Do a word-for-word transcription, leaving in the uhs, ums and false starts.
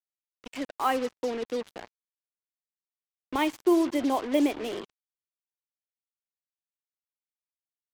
because I was born a daughter. My school did not limit me.